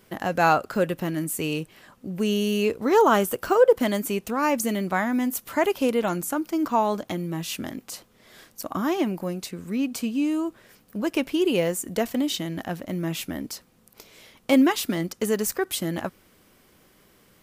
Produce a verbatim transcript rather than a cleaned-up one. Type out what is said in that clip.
about codependency, we realize that codependency thrives in environments predicated on something called enmeshment. So I am going to read to you Wikipedia's definition of enmeshment. Enmeshment is a description of